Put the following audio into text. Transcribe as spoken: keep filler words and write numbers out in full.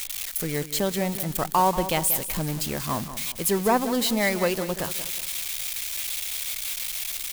for your children, and for all the guests that come into your home. It's a revolutionary way to look up.